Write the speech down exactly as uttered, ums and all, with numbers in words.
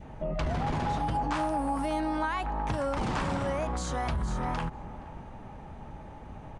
Keep moving like a bullet train.